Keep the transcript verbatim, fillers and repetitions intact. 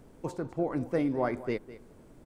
Most important thing right there.